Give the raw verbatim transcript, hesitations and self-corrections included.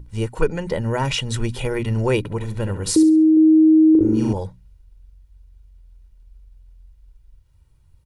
The equipment and rations we carried in weight would have been a res- mule.